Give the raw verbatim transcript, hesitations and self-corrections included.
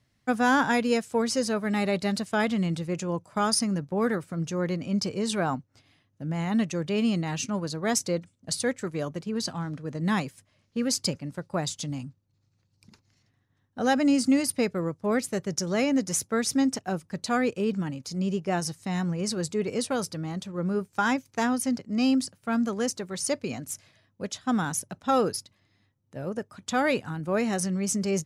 Rafah, I D F forces overnight identified an individual crossing the border from Jordan into Israel. The man, a Jordanian national, was arrested. A search revealed that he was armed with a knife. He was taken for questioning. A Lebanese newspaper reports that the delay in the disbursement of Qatari aid money to needy Gaza families was due to Israel's demand to remove five thousand names from the list of recipients, which Hamas opposed. Though the Qatari envoy has in recent days